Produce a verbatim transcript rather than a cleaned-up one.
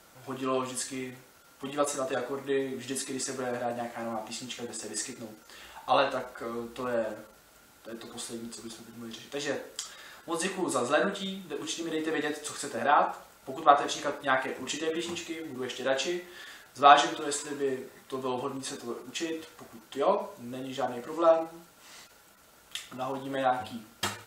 hodilo vždycky podívat se na ty akordy vždycky, když se bude hrát nějaká nová písnička, kde se vyskytnou. Ale tak to je to, je to poslední, co bychom teď mohli řešit. Takže moc děkuju za zhlédnutí, určitě mi dejte vědět, co chcete hrát. Pokud máte příklad nějaké určité písničky, budu ještě radši. Zvážím to, jestli by to bylo vhodné se to učit. Pokud jo, není žádný problém. Nahodíme nějaký